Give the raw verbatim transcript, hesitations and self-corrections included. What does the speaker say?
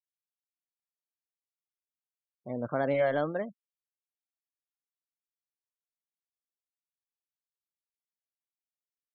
El mejor amigo del hombre.